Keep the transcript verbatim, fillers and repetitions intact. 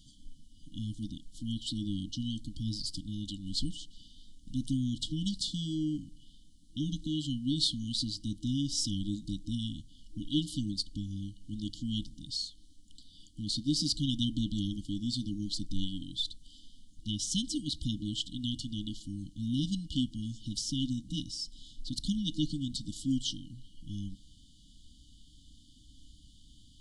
uh, for, the, for actually the Journal of Composites Technology and Research. But there are twenty-two articles or resources that they cited that they were influenced by when they created this. You know, so this is kind of their bibliography. These are the works that they used. Now, since it was published in nineteen ninety-four, eleven people have cited this. So it's kind of like looking into the future. Um,